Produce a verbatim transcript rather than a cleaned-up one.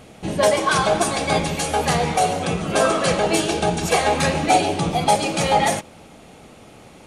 So they all come and dance beside me, move with me, jam with me, and if you could ask